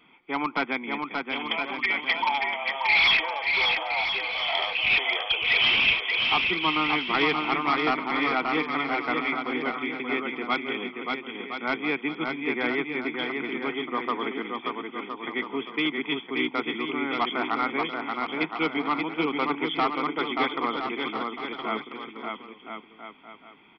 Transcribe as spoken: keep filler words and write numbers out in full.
এমনটা জানি এমনটা জানি আব্দুল মান্নানের ভাইয়ের ধারণা তার মেয়ে রাজিয়া খানের কারণে পরিবারটি সিরিয়া যেতে বাধ্য হয়েছে। রাজিয়া দীর্ঘদিন থেকে আইএসএ থেকে যোগাযোগ রক্ষা করেছিল। তাকে খুঁজতেই ব্রিটিশ পুলিশ তাদের লুটনের বাসায় হানা দেয়। হিথ্রো বিমানবন্দরেও তাদেরকে সাত ঘন্টা জিজ্ঞাসাবাদ করেছিল।